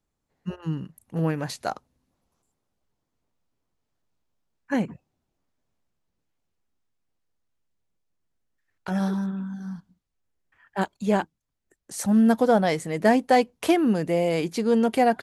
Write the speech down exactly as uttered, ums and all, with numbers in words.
うん、思いました。はい。ああ。あ、いや、そんなことはないですね。だいたい兼務で一軍のキャラク